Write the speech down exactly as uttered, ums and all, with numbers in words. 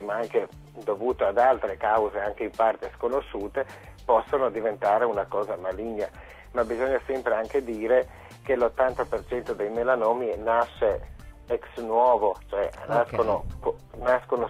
ma anche dovuto ad altre cause anche in parte sconosciute, possono diventare una cosa maligna. Ma bisogna sempre anche dire che l'ottanta per cento dei melanomi nasce ex nuovo, cioè nascono, okay. nascono